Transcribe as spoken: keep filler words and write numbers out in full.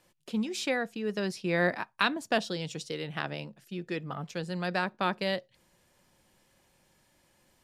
Can you share a few of those here? I'm especially interested in having a few good mantras in my back pocket.